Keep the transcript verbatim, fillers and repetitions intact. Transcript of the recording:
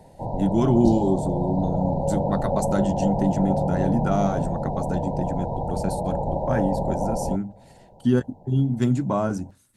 rigoroso, uma, uma capacidade de entendimento da realidade, uma capacidade de entendimento do processo histórico do país, coisas assim, que aí vem, vem de base.